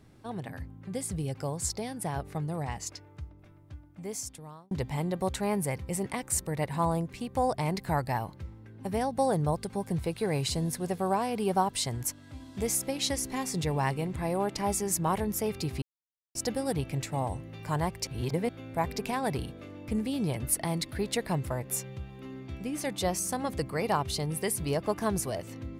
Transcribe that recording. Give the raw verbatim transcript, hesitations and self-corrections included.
This vehicle stands out from the rest. This strong, dependable Transit is an expert at hauling people and cargo. Available in multiple configurations with a variety of options, this spacious passenger wagon prioritizes modern safety features, stability control, connectivity, practicality, convenience, and creature comforts. These are just some of the great options this vehicle comes with: